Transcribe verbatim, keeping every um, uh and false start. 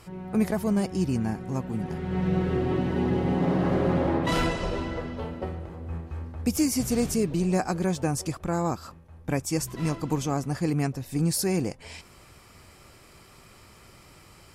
У микрофона Ирина Лагунина. пятидесятилетие Билля о гражданских правах. Протест мелкобуржуазных элементов в Венесуэле.